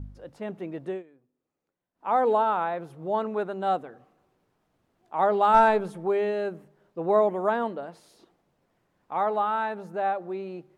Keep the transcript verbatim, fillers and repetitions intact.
attempting to do. Our lives one with another, our lives with the world around us, our lives that we